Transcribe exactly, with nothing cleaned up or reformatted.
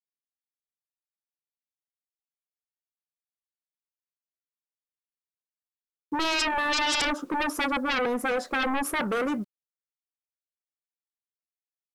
Não, não, eu acho que não seja violência, eu acho que ela não saber lidar.